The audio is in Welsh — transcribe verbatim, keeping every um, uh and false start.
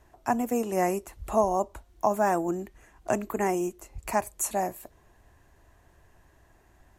anifeiliaid pob o fewn yn gwneud cartref.